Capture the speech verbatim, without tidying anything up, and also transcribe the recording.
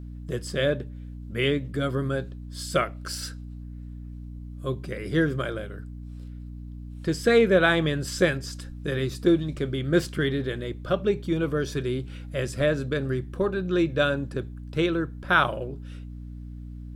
that said, "Big government sucks." Okay, here's my letter. To say that I'm incensed that a student can be mistreated in a public university, as has been reportedly done to Taylor Powell,